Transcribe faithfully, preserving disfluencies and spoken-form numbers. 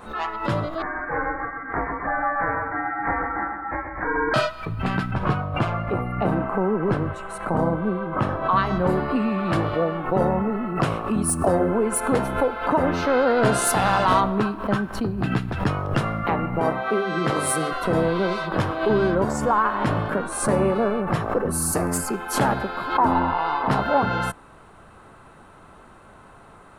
Could just call me. I know he won't bore me. He's always good for kosher salami and tea. And what is a tailor who looks like a sailor with a sexy tattoo carved on his